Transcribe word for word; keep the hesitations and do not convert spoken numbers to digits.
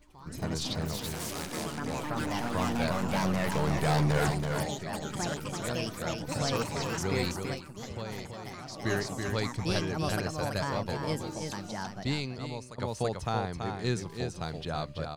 And it's channel going down there, going down there. Really play competitive tennis at that level. Being almost like a full time, it is a full time job.